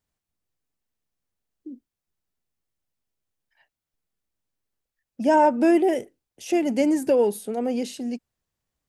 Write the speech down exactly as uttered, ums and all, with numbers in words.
Ya böyle şöyle denizde olsun ama yeşillik